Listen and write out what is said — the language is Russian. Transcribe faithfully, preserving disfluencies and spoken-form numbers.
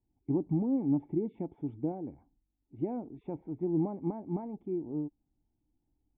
И вот мы на встрече обсуждали. Я сейчас сделаю мал- мал- маленький...